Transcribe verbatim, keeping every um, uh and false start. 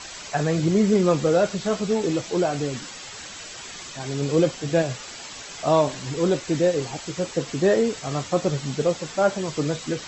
انا انجليزي ما بداتش اخده الا في اولى اعدادي، يعني من اولى ابتدائي. اه من اولى ابتدائي لحد سته ابتدائي، انا فتره الدراسه بتاعتي ما كناش لسه